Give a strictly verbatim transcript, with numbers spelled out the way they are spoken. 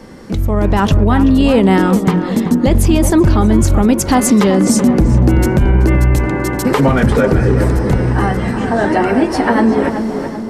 For about one year now. Let's hear some comments from its passengers. My name's David Heath. Uh, hello, David. Um,